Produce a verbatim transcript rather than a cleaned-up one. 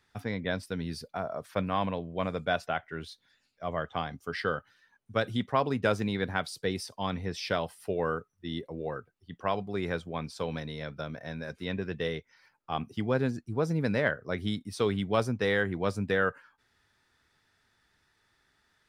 nothing against him. He's a phenomenal, one of the best actors of our time, for sure. But he probably doesn't even have space on his shelf for the award. He probably has won so many of them. And at the end of the day, um, he wasn't, he wasn't even there. Like he, so he wasn't there. He wasn't there